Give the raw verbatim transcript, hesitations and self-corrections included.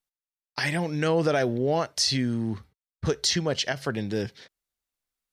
I don't know that I want to put too much effort into